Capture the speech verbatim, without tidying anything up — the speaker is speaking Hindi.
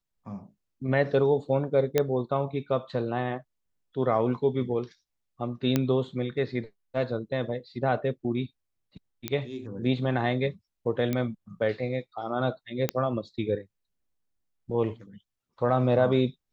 हाँ। मैं तेरे को फोन करके बोलता हूँ कि कब चलना है। तू राहुल को भी बोल। हम तीन दोस्त मिलके सीधा चलते हैं भाई, सीधा आते हैं पूरी। ठीक है। ठीक है भाई। बीच में नहाएंगे, होटल में बैठेंगे, खाना ना खाएंगे, थोड़ा मस्ती करेंगे। बोल। ठीक है भाई। थोड़ा मेरा हाँ। भी